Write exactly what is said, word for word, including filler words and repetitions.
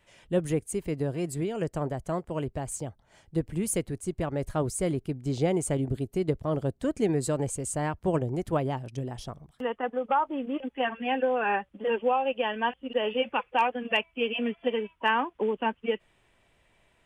L'objectif est de réduire le temps d'attente pour les patients. De plus, cet outil permettra aussi à l'équipe d'hygiène et salubrité de prendre toutes les mesures nécessaires pour le nettoyage de la chambre. Le tableau de bord des lits nous permet là, de voir également si l'usager est porteur d'une bactérie multirésistante aux antibiotiques.